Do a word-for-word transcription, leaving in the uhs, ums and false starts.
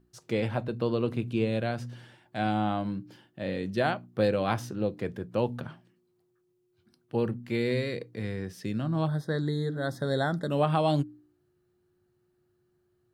quéjate todo lo que quieras, um, eh, ya, pero haz lo que te toca. Porque eh, si no, no vas a salir hacia adelante, no vas a avanzar.